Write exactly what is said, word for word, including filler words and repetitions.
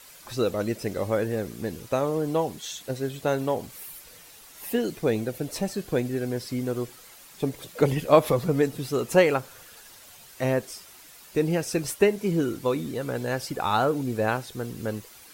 Jeg sidder bare lige og tænker højt her, men der er jo enormt, altså jeg synes der er enormt fed point, der er fantastisk point i det der med at sige, når du, som går lidt op for mig, mens du sidder og taler, at den her selvstændighed, hvor i at man er sit eget univers, man, man,